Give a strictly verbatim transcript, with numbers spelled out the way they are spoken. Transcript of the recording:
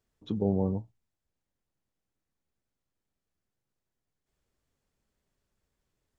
Muito bom, mano.